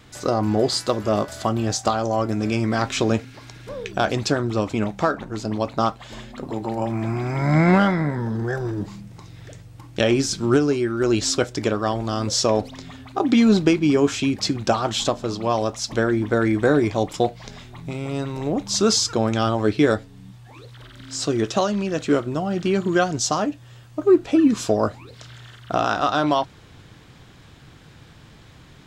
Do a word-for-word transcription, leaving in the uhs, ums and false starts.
It's, uh, most of the funniest dialogue in the game, actually. Uh, in terms of, you know, partners and whatnot. Go, go, go, go. Yeah, he's really, really swift to get around on, so abuse Baby Yoshi to dodge stuff as well. That's very, very, very helpful. And what's this going on over here? So you're telling me that you have no idea who got inside? What do we pay you for? Uh, I'm off.